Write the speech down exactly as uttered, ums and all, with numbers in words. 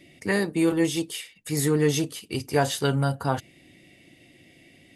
biyolojik, fizyolojik ihtiyaçlarına karşı